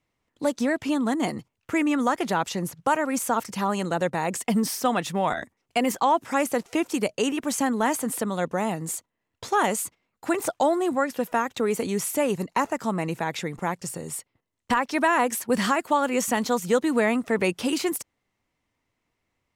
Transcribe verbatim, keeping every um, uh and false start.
Like European linen, premium luggage options, buttery soft Italian leather bags, and so much more. And is all priced at fifty to eighty percent less than similar brands. Plus, Quince only works with factories that use safe and ethical manufacturing practices. Pack your bags with high-quality essentials you'll be wearing for vacations.